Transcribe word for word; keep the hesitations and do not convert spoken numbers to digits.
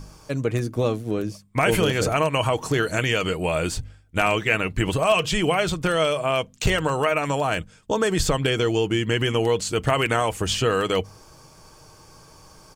And but his glove was. My feeling is I don't know how clear any of it was. Now, again, people say, oh, gee, why isn't there a, a camera right on the line? Well, maybe someday there will be. Maybe in the world, probably now for sure, they'll